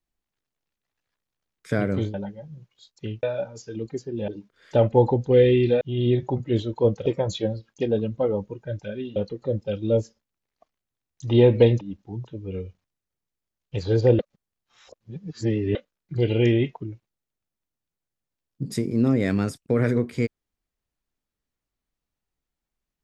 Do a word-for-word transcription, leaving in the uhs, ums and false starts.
Y Claro. pues da la gana, pues, tiene que hacer lo que se le hace. Tampoco puede ir a ir cumplir su contrato de canciones que le hayan pagado por cantar y ya toca cantar las diez veinte y punto, pero eso es, el- sí, es ridículo. Sí, y no, y además por algo que